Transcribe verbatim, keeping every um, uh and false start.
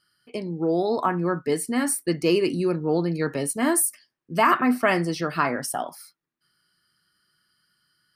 enroll on your business the day that you enrolled in your business, that, my friends, is your higher self.